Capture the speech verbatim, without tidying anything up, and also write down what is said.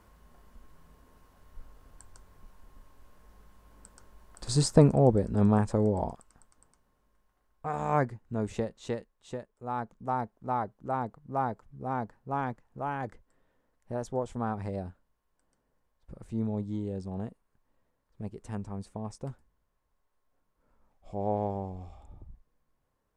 Does this thing orbit no matter what? Lag! No, shit, shit, shit. Lag, lag, lag, lag, lag, lag, lag, lag. Okay, let's watch from out here. Let's put a few more years on it. Let's make it ten times faster. Oh.